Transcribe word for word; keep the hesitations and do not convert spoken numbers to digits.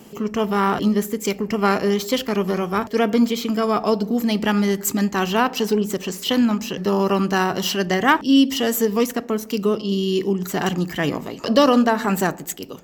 kluczowa inwestycja, kluczowa ścieżka rowerowa, która będzie sięgała od głównej bramy cmentarza przez ulicę Przestrzenną do ronda Schroedera i przez Wojska Polskiego i ulicę Armii Krajowej do ronda Hanzeatyckiego.